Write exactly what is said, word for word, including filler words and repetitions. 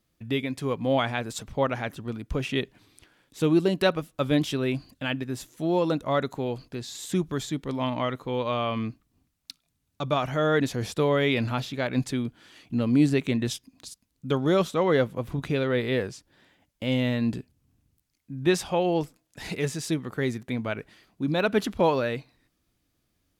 dig into it more. I had the support. I had to really push it. So we linked up eventually, and I did this full-length article, this super, super long article um, about her and just her story and how she got into, you know, music and just the real story of, of who Kayla Ray is. And this whole, it's just super crazy to think about it. We met up at Chipotle.